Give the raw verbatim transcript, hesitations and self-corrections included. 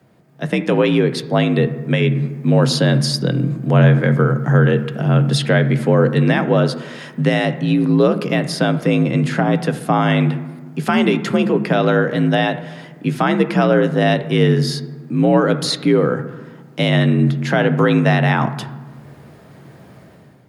I think the way you explained it made more sense than what I've ever heard it uh, described before, and that was that you look at something and try to find, you find a twinkle color, and that you find the color that is more obscure and try to bring that out.